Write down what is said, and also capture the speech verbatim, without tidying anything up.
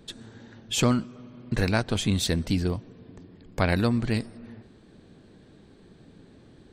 son relatos sin sentido para el hombre